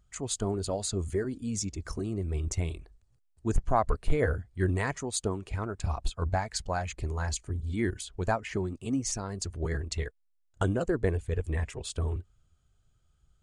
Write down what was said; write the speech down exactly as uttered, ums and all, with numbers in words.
Natural stone is also very easy to clean and maintain. With proper care, your natural stone countertops or backsplash can last for years without showing any signs of wear and tear. Another benefit of natural stone